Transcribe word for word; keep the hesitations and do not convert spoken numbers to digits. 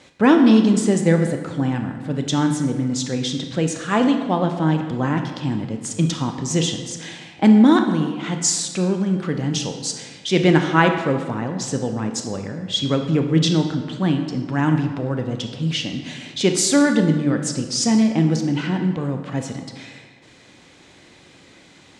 Brown-Nagin says there was a clamor for the Johnson administration to place highly qualified black candidates in top positions, and Motley had sterling credentials. She had been a high-profile civil rights lawyer. She wrote the original complaint in Brown v. Board of Education. She had served in the New York State Senate and was Manhattan Borough president.